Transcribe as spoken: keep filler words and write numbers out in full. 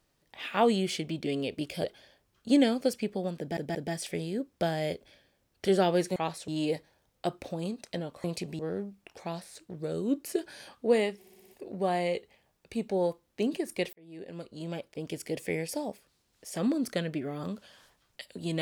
how you should be doing it, because, you know, those people want the best, the best for you, but there's always going to be a point and a going to be crossroads with what people think is good for you and what you might think is good for yourself. Someone's going to be wrong, you know.